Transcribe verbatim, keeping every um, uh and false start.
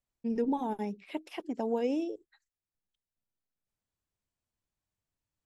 Ừ, đúng rồi, khách khách người ta quý.